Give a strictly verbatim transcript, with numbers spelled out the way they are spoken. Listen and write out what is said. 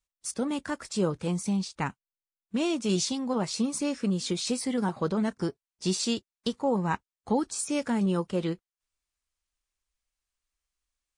勤め各地を転戦した。明治維新後は新政府に出仕するがほどなく、自死以降は高知政界における